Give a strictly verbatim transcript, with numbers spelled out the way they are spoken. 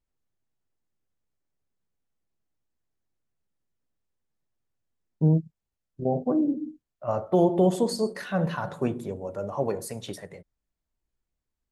嗯，我会呃多多数是看他推给我的，然后我有兴趣才点。